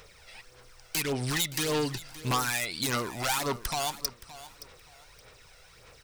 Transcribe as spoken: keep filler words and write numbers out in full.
it'll rebuild my, you know, router prompt